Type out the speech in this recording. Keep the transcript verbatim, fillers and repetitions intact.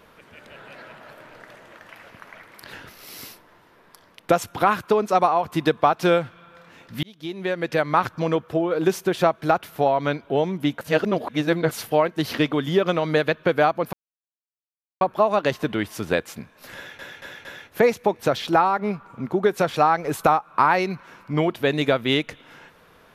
Das brachte uns aber auch die Debatte, wie gehen wir mit der Macht monopolistischer Plattformen um, wie können wir freundlich regulieren, um mehr Wettbewerb und Verbraucherrechte durchzusetzen. Facebook zerschlagen und Google zerschlagen ist da ein notwendiger Weg,